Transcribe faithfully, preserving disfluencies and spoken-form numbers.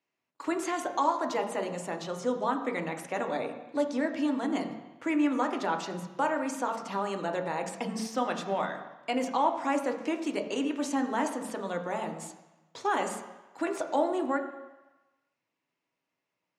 Quince has all the jet-setting essentials you'll want for your next getaway, like European linen, premium luggage options, buttery soft Italian leather bags, and so much more. And is all priced at fifty to eighty percent less than similar brands. Plus, Quince only works...